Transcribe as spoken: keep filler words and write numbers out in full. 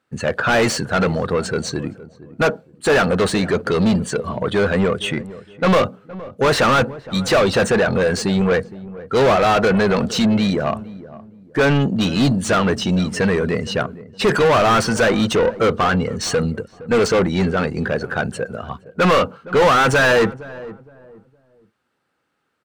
你才开始他的摩托车之旅。那这两个都是一个革命者哈，我觉得很有趣。那么我想要比较一下这两个人，是因为格瓦拉的那种经历啊，跟李应章的经历真的有点像。其实格瓦拉是在一九二八年生的，那个时候李应章已经开始看诊了哈。那么格瓦拉在